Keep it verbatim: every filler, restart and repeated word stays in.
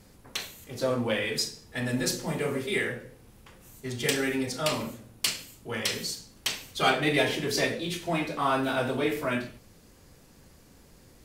its own waves, and then this point over here is generating its own waves. So I, maybe I should have said each point on uh, the wavefront